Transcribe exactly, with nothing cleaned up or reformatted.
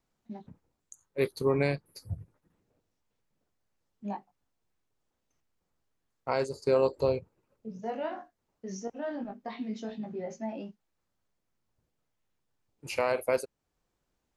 لا. إلكترونات. لا. عايز اختيارات طيب. الذرة الذرة لما بتحمل شحنة بيبقى اسمها ايه؟ مش عارف، عايز